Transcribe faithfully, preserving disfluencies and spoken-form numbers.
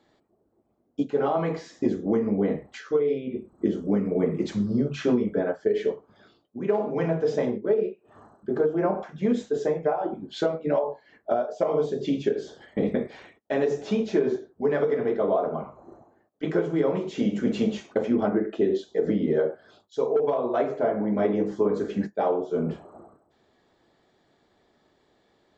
Economics is win-win. Trade is win-win. It's mutually beneficial. We don't win at the same rate because we don't produce the same value. Some, you know, uh, some of us are teachers. And as teachers, we're never going to make a lot of money. Because we only teach, we teach a few hundred kids every year. So over our lifetime, we might influence a few thousand